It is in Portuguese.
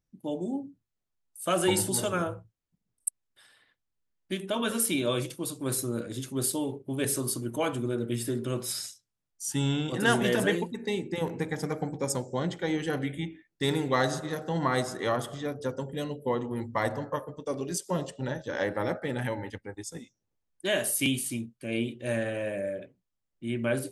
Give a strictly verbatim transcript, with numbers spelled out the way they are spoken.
como fazer isso Como fazer? funcionar. Então, mas assim, ó, a gente começou conversando, a gente começou conversando sobre código, né? Depois de ter ido para outros- Sim, outras não, e ideias também aí. porque tem, tem, tem a questão da computação quântica e eu já vi que tem linguagens que já estão mais, eu acho que já, já estão criando código em Python para computadores quânticos, né? Já, aí vale a pena realmente aprender isso aí. É, sim, sim, tem. é, E mais,